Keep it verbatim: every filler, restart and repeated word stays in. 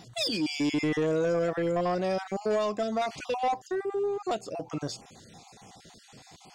Hello everyone and welcome back to the walkthrough. Let's open this